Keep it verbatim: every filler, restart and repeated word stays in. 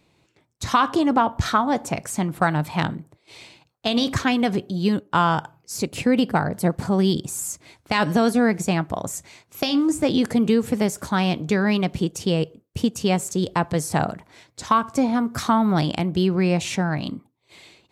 talking about politics in front of him, any kind of uh, security guards or police. That those are examples. Things that you can do for this client during a P T A, P T S D episode. Talk to him calmly and be reassuring.